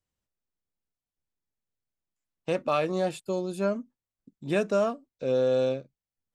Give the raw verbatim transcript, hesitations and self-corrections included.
Hep aynı yaşta olacağım ya da e,